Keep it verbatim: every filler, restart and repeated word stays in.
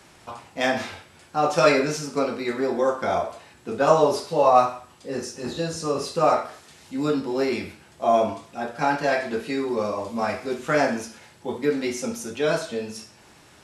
And I'll tell you, this is going to be a real workout. The bellows claw is, is just so stuck, you wouldn't believe. Um, I've contacted a few uh, of my good friends who have given me some suggestions.